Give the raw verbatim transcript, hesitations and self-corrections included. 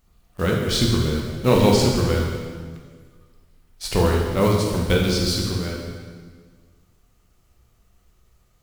right? Or Superman. No, it was all Superman story. That was from Bendis' Superman.